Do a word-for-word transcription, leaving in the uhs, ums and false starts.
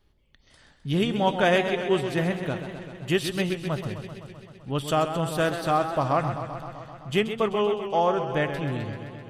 یہی موقع ہے کہ اس ذہن کا جس میں حکمت ہے، وہ ساتوں سر سات پہاڑ ہیں جن پر وہ عورت بیٹھی ہوئی ہے،